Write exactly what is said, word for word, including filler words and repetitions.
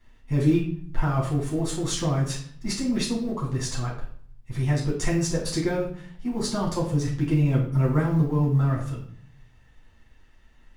Heavy, powerful, forceful strides distinguish the walk of this type. If he has but ten steps to go, he will start off as if beginning a, an around-the-world marathon.